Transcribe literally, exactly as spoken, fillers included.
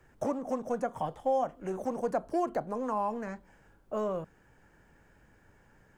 คุณคุณควรจะขอโทษหรือคุณควรจะพูดกับน้องๆนะเออ